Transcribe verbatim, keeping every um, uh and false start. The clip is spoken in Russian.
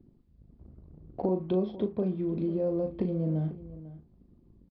код доступа юлия латынина